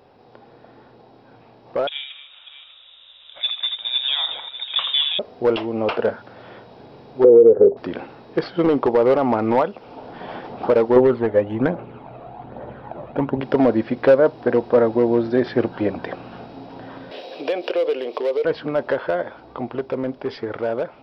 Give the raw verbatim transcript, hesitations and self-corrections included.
O alguna otra huevo de reptil. Esta es una incubadora manual para huevos de gallina. Está un poquito modificada, pero para huevos de serpiente. Dentro de la incubadora es una caja completamente cerrada.